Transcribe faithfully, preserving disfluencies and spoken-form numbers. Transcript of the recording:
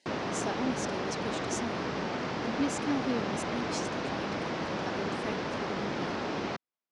Sir Alistair was pushed aside, and Miss Calhoun was anxiously trying to comfort her old friend through the window.